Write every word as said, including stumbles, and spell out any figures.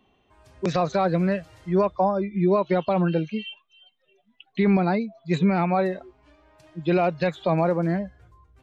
उस हिसाब से आज हमने युवा युवा व्यापार मंडल की टीम बनाई, जिसमें हमारे जिला अध्यक्ष तो हमारे बने हैं,